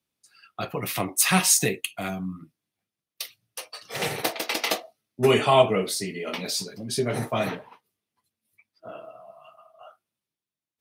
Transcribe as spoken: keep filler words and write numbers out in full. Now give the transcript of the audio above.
I put a fantastic um, Roy Hargrove C D on yesterday. Let me see if I can find it. Uh,